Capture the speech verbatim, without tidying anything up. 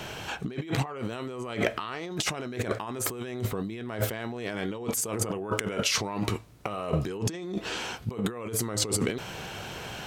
maybe a part of them that was like, I am trying to make an honest living for me and my family, and I know it sucks that I work at a Trump uh, building, but girl, this is my source of income.